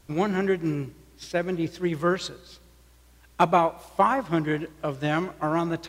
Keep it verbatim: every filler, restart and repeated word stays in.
one hundred seventy-three verses. About five hundred of them are on the